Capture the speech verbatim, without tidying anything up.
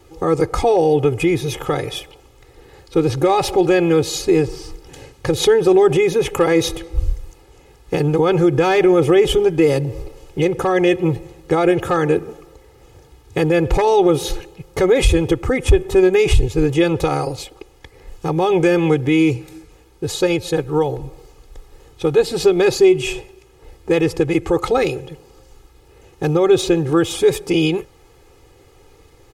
are the called of Jesus Christ. So this gospel then is, is concerns the Lord Jesus Christ and the one who died and was raised from the dead, incarnate and God incarnate. And then Paul was commissioned to preach it to the nations, to the Gentiles. Among them would be the saints at Rome. So this is a message that is to be proclaimed. And notice in verse fifteen,